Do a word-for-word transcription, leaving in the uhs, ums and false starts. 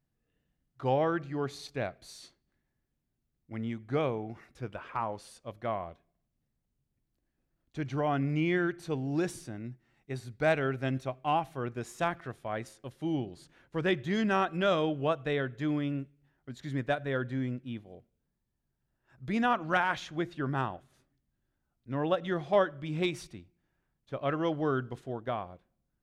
Guard your steps when you go to the house of God. To draw near to listen is better than to offer the sacrifice of fools, for they do not know what they are doing, excuse me, that they are doing evil. Be not rash with your mouth, nor let your heart be hasty to utter a word before God.